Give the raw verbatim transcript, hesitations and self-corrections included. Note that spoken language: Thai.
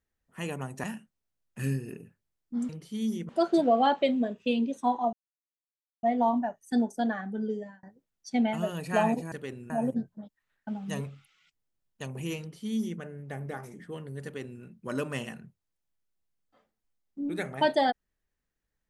ให้กำลังใจเออเพลงที่ก็คือแบบว่าเป็นเหมือนเพลงที่เขาเอาไว้ร้องแบบสนุกสนานบนเรือใช่ไหมเอแบบอใช่ร้องใช่จะเป็นร้องรุ่นทำนองอย่างนี้อย่างเพลงที่มันดังๆอยู่ช่วงหนึ่งก็จะเป็น Waterman อืมรู้จักไหมก็จะ